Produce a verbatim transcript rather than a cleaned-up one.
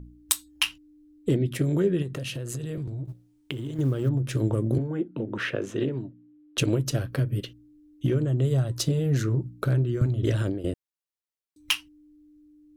Emicungwa ebiri etashaziremu eri enyima y'omucungwa gumwe ogushaziremu kimwe kyakabiri yoona neya kyenju kandi yoona eri aha meeza.